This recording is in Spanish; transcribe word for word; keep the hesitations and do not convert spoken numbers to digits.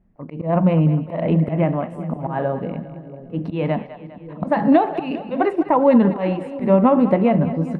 porque quedarme en, en Italia no es como algo que, que quiera. O sea, no es que, me parece que está bueno el país, pero no hablo italiano, entonces